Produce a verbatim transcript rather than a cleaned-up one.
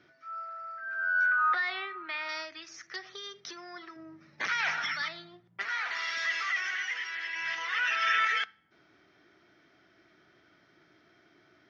पर मैं रिस्क ही क्यों लूं भाई।